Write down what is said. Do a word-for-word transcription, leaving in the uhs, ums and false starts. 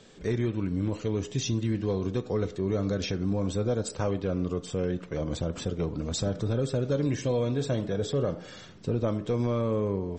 პერიოდული მიმოხილვისთვის ინდივიდუალური და კოლექტიური ანგარიშები მოამზადა და რაც თავიდან როცა იტყვი ამას არაფერს არ გეუბნება საერთოდ არავის არ არის მნიშვნელოვანი და საინტერესო რამ. სწორედ ამიტომ